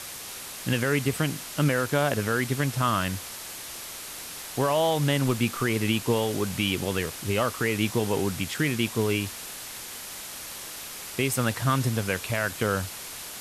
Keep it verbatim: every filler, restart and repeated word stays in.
in a very different America at a very different time, where all men would be created equal, would be, well, they are, they are created equal, but would be treated equally based on the content of their character,